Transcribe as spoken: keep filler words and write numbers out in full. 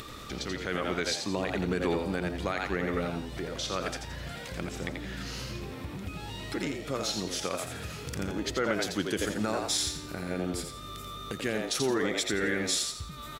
So we came up with this light in the middle and then a black ring around the outside kind of thing. Pretty personal stuff. Uh, we experimented with different nuts and again, touring experience.